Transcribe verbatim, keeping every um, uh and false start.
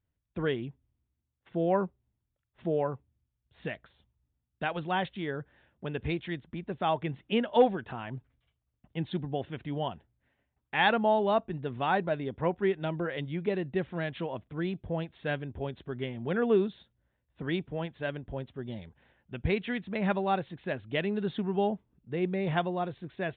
three, four, four, six. That was last year when the Patriots beat the Falcons in overtime in Super Bowl fifty-one. Add them all up and divide by the appropriate number, and you get a differential of three point seven points per game. Win or lose, three point seven points per game. The Patriots may have a lot of success getting to the Super Bowl. They may have a lot of success